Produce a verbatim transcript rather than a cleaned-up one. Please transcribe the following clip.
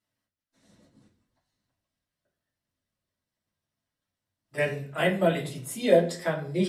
Denn einmal infiziert kann nicht